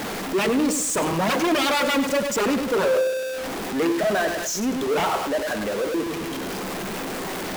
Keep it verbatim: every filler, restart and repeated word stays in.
यांनी संभाजी महाराजांचं चरित्र लेखनाची धुरा आपल्या खांद्यावर घेतली.